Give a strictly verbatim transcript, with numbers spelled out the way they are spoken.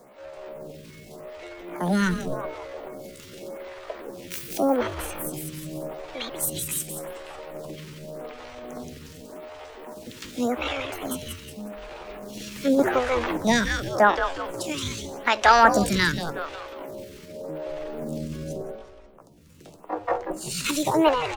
Rien. Full. Maybe six. Your parents. I'm gonna call them. No, don't. Try. I don't want them to know. Have you got a minute?